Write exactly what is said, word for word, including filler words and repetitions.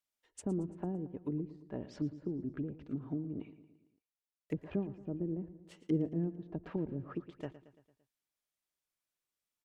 samma färg och lyster som solblekt mahogny. Det frasade lätt i det översta torra skiktet.